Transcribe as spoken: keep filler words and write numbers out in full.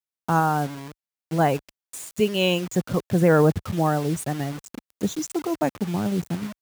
um, like singing to because co- they were with Kimora Lee Simmons. Does she still go by Kimora Lee Simmons?